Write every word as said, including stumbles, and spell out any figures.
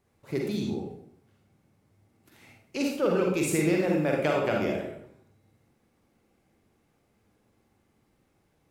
objetivo. Esto es lo que se ve en el mercado cambiario.